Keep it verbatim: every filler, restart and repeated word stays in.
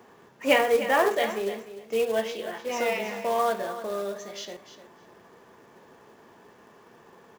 Yeah, they dance as in doing worship lah. So before the whole session.